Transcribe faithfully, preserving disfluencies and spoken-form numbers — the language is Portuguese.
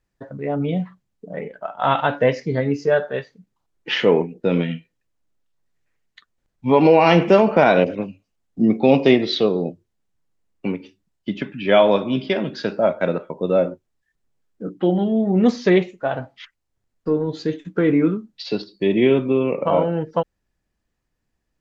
abrir a minha. Aí, a, a task, já iniciei a task. Show também. Vamos lá então, cara. Me conta aí do seu. Como é que, que tipo de aula? Em que ano que você tá, cara, da faculdade? Eu tô no, no sexto, cara. Tô no sexto período. Sexto período. Ah, São, são